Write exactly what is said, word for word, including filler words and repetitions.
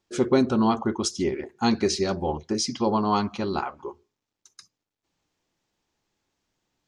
frequentano acque costiere, anche se a volte si trovano anche al largo.